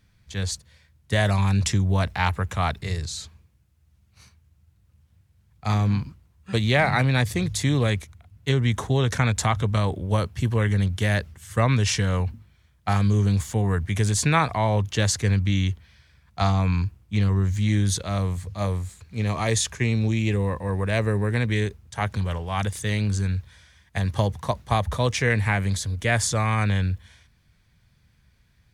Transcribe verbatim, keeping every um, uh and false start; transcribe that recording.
just dead on to what Apricot is. Um, but yeah, I mean, I think too, like, it would be cool to kind of talk about what people are going to get from the show uh, moving forward, because it's not all just going to be, um, you know, reviews of, of, you know, ice cream, weed, or, or whatever. We're going to be talking about a lot of things and, and pop, pop culture and having some guests on. And